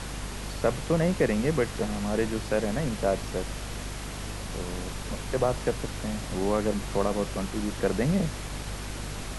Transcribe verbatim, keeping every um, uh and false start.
सब तो नहीं करेंगे, बट हमारे जो सर है ना इंचार्ज सर, तो उनसे बात कर सकते हैं, वो अगर थोड़ा बहुत कंट्रीब्यूट कर देंगे